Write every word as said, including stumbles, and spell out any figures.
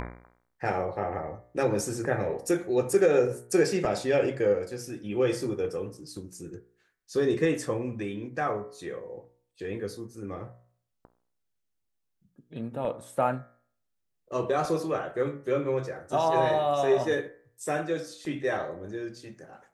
好，好，好，那我们试试看哦。这我这个这个戏法需要一个就是一位数的种子数字，所以你可以从零到九选一个数字吗？零到三。哦，不要说出来，不用不用跟我讲，这现在所以现哦，在三就去掉，我们就是去打。